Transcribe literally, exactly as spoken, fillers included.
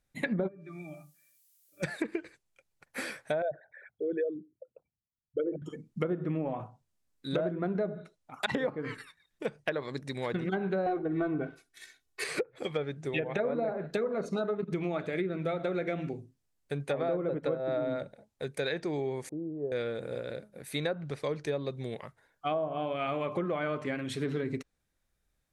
باب الدموع. ها، قول يلا. باب الد... باب الدموع. باب لا. المندب. حاجة ايوه. كده. حلوه باب الدموع دي. المندب المندب. باب هي الدموع ولا الدولة إيه؟ الدولة اسمها باب الدموع تقريبا، دو- دولة جنبه انت أو بقى انت دولة انت بتودي ليه. انت لقيته في في ندب فقلت يلا دموع. اه اه هو كله عياط يعني، مش هتفرق كتير.